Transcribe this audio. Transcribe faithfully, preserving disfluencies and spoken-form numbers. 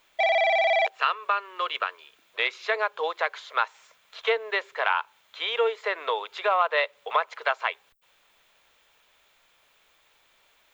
さんばん乗り場に列車が到着します。危険ですから黄色い線の内側でお待ちください。